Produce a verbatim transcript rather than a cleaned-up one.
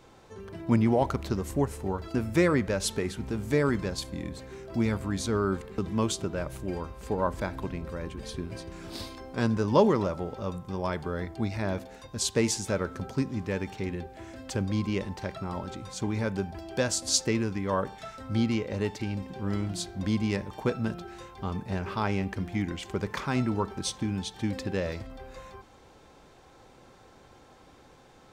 When you walk up to the fourth floor, the very best space with the very best views, we have reserved most of that floor for our faculty and graduate students. And the lower level of the library, we have spaces that are completely dedicated to media and technology. So we have the best state-of-the-art media editing rooms, media equipment, um, and high-end computers for the kind of work that students do today.